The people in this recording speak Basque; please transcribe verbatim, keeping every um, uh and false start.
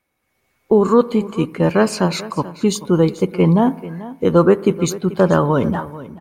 Urrutitik erraz asko piztu daitekeena edo beti piztuta dagoena.